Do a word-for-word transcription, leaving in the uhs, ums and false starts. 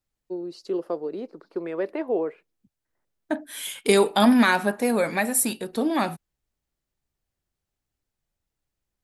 o estilo favorito? Porque o meu é terror. Eu amava terror, mas assim, eu tô numa